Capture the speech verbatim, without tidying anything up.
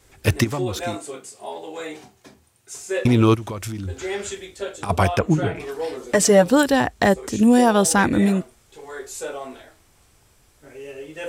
at det var måske egentlig noget, du godt ville arbejde dig ud af. Altså, jeg ved da, at nu har jeg været sammen med min